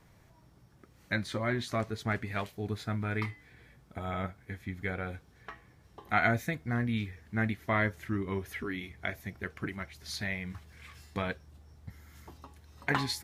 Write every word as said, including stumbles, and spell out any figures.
and so I just thought this might be helpful to somebody uh, if you've got a. I, I think ninety, ninety-five through oh three. I think they're pretty much the same, but I just